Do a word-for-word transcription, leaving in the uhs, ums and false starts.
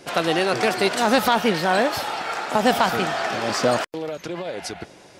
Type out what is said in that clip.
Hace fácil, ¿sabes? Hace fácil.